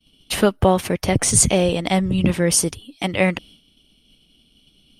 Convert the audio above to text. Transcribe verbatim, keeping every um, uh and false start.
football for Texas A and M University, and earned